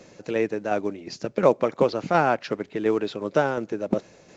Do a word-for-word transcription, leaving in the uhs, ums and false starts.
atleta e da agonista, però qualcosa faccio perché le ore sono tante da passare